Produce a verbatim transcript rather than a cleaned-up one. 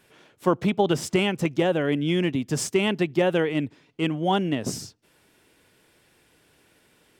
for people to stand together in unity, to stand together in, in oneness.